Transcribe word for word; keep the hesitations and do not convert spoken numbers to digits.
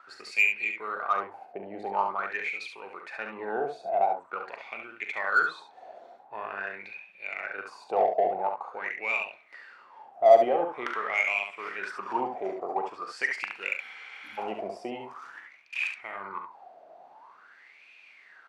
It's the same paper I've been using on my dishes for over ten years. I've built one hundred guitars, and uh, it's still holding up quite well. Uh, the other paper I offer is the blue paper, which is a sixty grit. And you can see um,